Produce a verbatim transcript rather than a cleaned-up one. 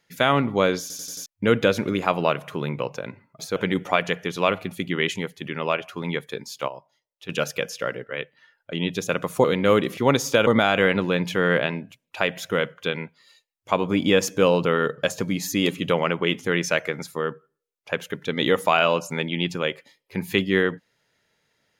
found was Node doesn't really have a lot of tooling built in. So if a new project, there's a lot of configuration you have to do and a lot of tooling you have to install to just get started, right? You need to set up a for in Node. If you want to set up a formatter and a linter and TypeScript and probably E S build or S W C if you don't want to wait thirty seconds for TypeScript to emit your files, and then you need to like configure